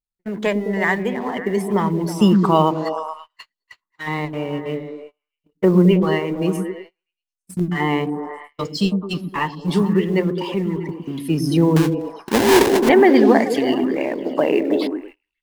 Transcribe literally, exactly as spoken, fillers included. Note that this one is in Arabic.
كان عندنا وقت نسمع موسيقى، آه، أغنية ونسمع لطيفة، نشوف برنامج حلو في التلفزيون. إنما دلوقتي الموبايل